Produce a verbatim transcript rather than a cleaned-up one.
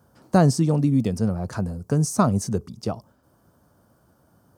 但是用利率点阵图来看呢，跟上一次的比较，